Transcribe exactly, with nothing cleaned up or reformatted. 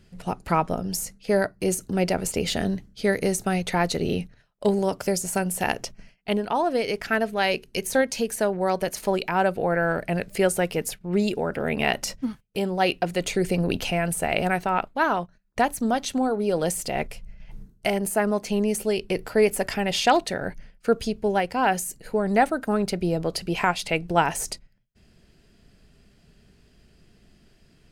problems. Here is my devastation. Here is my tragedy. Oh, look, there's a sunset. And in all of it, it kind of like, it sort of takes a world that's fully out of order and it feels like it's reordering it mm. in light of the true thing we can say. And I thought, wow, that's much more realistic. And simultaneously, it creates a kind of shelter for people like us who are never going to be able to be hashtag blessed.